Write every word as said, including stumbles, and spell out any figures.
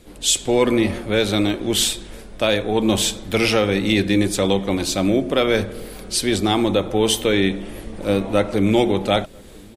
sporni vezane uz taj odnos države i jedinica lokalne samouprave. Svi znamo da postoji dakle mnogo takvih